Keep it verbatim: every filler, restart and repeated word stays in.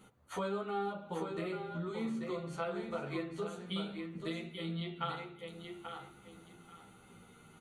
Fue donada por D. Luis González Barrientos y D. Ñ A